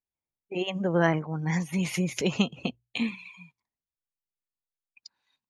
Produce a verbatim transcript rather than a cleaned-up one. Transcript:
Sin duda alguna, sí, sí, sí.